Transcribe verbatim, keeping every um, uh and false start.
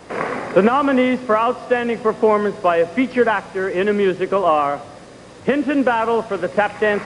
The nominees for Outstanding Performance by a Featured Actor in a Musical are Hinton Battle for the Tap Dance